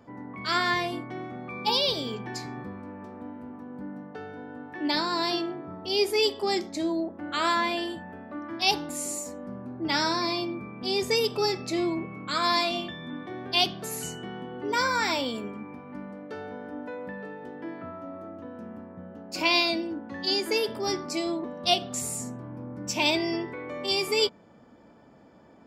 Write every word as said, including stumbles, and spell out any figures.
I ate. nine is equal to I x. nine is equal to I x nine. ten is equal to x. ten is equal